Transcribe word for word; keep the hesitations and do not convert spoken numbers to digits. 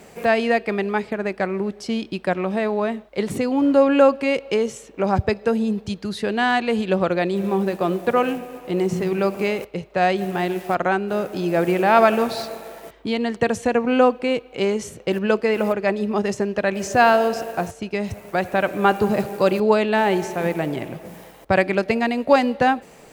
Aida, Kemenmacher de Carlucci y Carlos Ewe. El segundo bloque es los aspectos institucionales y los organismos de control. En ese bloque está Ismael Farrando y Gabriela Ábalos. Y en el tercer bloque es el bloque de los organismos descentralizados, así que va a estar Matus Escorihuela e Isabel Añelo. Para que lo tengan en cuenta,